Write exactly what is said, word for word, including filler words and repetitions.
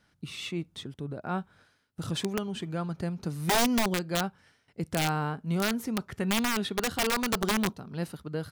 אישית של תודעה, וחשוב לנו שגם אתם תבינו רגע את הניואנסים הקטנים האלה, שבדרך כלל לא מדברים אותם, להפך, בדרך